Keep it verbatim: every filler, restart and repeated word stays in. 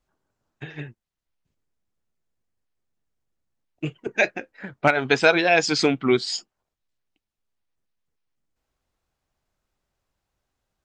Para empezar ya eso es un plus.